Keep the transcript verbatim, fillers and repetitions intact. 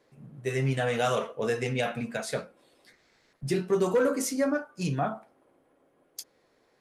desde mi navegador o desde mi aplicación. Y el protocolo que se llama I M A P